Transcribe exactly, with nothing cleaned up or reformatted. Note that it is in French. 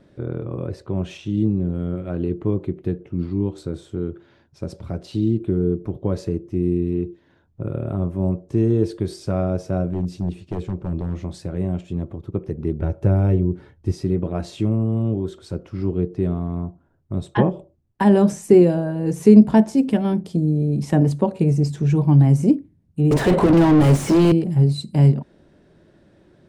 Euh, est-ce qu'en Chine, euh, à l'époque, et peut-être toujours, ça se, ça se pratique? Euh, pourquoi ça a été euh, inventé? Est-ce que ça, ça avait une signification pendant, j'en sais rien, je dis n'importe quoi, peut-être des batailles ou des célébrations? Ou est-ce que ça a toujours été un, un sport? Alors, c'est euh, c'est une pratique hein, qui, c'est un sport qui existe toujours en Asie. Il est très connu en Asie, Asie-